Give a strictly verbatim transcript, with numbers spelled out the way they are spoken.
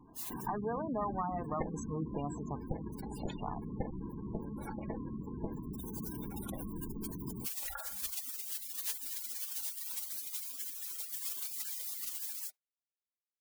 I really know why I love this new fancy cupcake shop.